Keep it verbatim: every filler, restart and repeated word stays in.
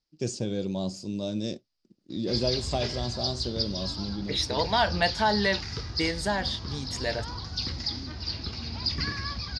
de severim aslında. Hani özellikle Psytrance falan severim aslında bir İşte noktada. onlar metalle benzer beatlere.